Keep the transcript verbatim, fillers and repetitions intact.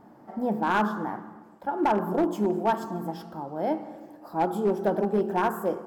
Nieważne. Trąbal wrócił właśnie ze szkoły, chodzi już do drugiej klasy